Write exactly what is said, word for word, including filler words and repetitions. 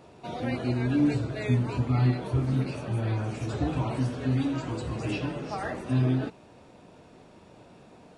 Already to provide public uh, transport or transportation.